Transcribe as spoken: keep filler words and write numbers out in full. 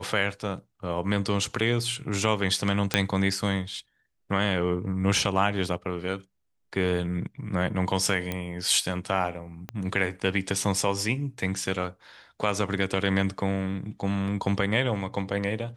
oferta, aumentam os preços, os jovens também não têm condições, não é? Nos salários dá para ver que não é? Não conseguem sustentar um, um crédito de habitação sozinho, tem que ser ah, quase obrigatoriamente com, com um companheiro ou uma companheira.